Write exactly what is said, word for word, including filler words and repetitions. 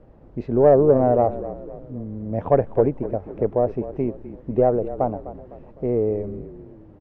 y sin lugar a dudas una de las mejores políticas que pueda existir de habla hispana. Eh,